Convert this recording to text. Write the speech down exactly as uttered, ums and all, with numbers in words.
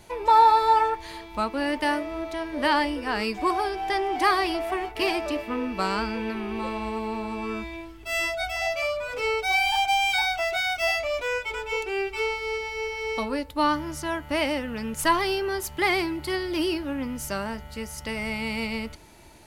more. For without a lie I wouldn't die, forget you from Ballinamore. Oh, it was our parents I must blame to leave her in such a state.